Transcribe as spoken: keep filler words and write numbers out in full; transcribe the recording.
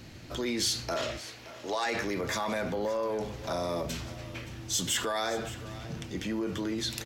Please uh, like, leave a comment below, um, subscribe, if you would, please.